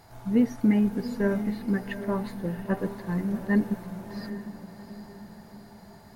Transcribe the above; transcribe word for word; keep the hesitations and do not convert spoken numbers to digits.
This made the service much faster at the time than it is.